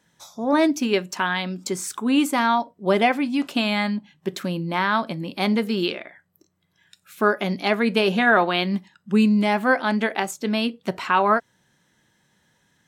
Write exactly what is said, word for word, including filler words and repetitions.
plenty of time to squeeze out whatever you can between now and the end of the year. For an everyday heroine, we never underestimate the power